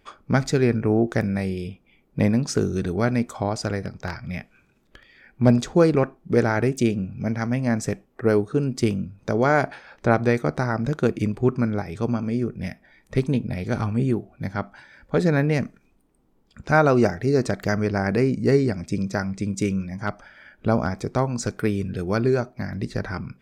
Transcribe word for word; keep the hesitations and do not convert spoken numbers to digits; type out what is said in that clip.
มักจะเรียนรู้กันในในหนังสือหรือว่าในคอร์สอะไรต่างๆเนี่ยมันช่วยลดเวลาได้จริงมันทำให้งานเสร็จเร็วขึ้นจริงแต่ว่าตราบใดก็ตามถ้าเกิด input มันไหลเข้ามาไม่หยุดเนี่ยเทคนิคไหนก็เอาไม่อยู่นะครับเพราะฉะนั้นเนี่ยถ้าเราอยากที่จะจัดการเวลาได้ได้อย่างจริงจังจริงๆนะครับเราอาจจะต้องสกรีนหรือว่าเลือกงานที่จะท